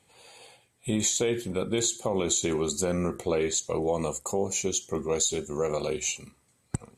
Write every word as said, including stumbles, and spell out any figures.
He stated that this policy was then replaced by one of cautious progressive revelation.